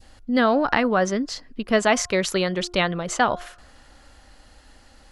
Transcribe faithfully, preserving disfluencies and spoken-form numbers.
No, I wasn't, because I scarcely understand myself.